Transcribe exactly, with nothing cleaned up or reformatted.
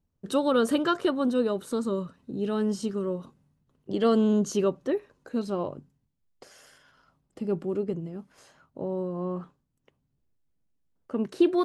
그쪽으로 생각해 본 적이 없어서 이런 식으로 이런 직업들? 그래서 되게 모르겠네요. 어, 그럼